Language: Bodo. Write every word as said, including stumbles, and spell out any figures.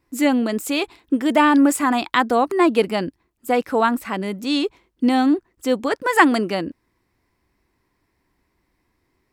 जों मोनसे गोदान मोसानाय आदब नागिरगोन जायखौ आं सानो दि नों जोबोद मोजां मोनगोन।